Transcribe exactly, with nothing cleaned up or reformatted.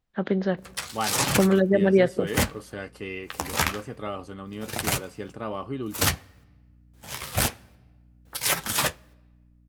a pensar. Bueno, ¿cómo lo y es llamarías eso, tú? ¿eh? O sea, que, que yo tengo hacia trabajos en la universidad, hacia el trabajo y lo último.